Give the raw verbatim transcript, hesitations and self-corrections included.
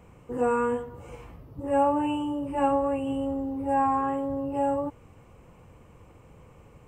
gone, going, going, gone, going.